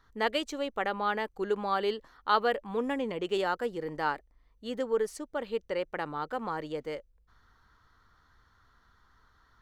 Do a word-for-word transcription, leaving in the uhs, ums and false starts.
நகைச்சுவை படமான குலுமாலில் அவர் முன்னணி நடிகையாக இருந்தார், இது ஒரு சூப்பர் ஹிட் திரைப்படமாக மாறியது.